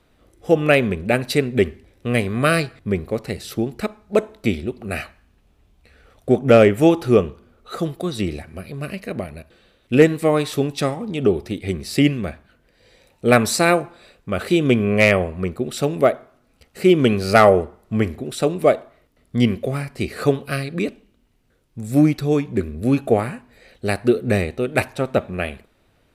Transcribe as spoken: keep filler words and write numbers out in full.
Hôm nay mình đang trên đỉnh, ngày mai mình có thể xuống thấp bất kỳ lúc nào. Cuộc đời vô thường, không có gì là mãi mãi các bạn ạ. Lên voi xuống chó như đồ thị hình sin mà. Làm sao mà khi mình nghèo mình cũng sống vậy, khi mình giàu mình cũng sống vậy, nhìn qua thì không ai biết. Vui thôi đừng vui quá là tựa đề tôi đặt cho tập này.